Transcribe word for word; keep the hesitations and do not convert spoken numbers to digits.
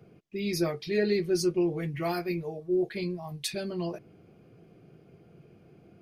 These are clearly visible when driving or walking on terminal